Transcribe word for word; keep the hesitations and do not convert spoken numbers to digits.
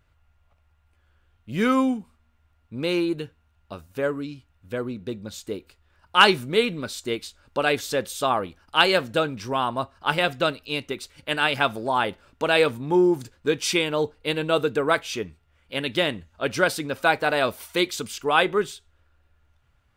You made a very, very big mistake. I've made mistakes, but I've said sorry. I have done drama, I have done antics, and I have lied. But I have moved the channel in another direction. And again, addressing the fact that I have fake subscribers,